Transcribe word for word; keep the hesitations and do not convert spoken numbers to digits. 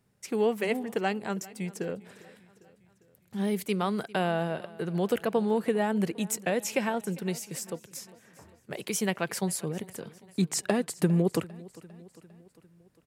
Gewoon vijf minuten lang aan het tuten. Dan heeft die man uh, de motorkap omhoog gedaan, er iets uitgehaald en toen is het gestopt. Maar ik wist niet dat klaksons zo werkten. Iets uit de motor...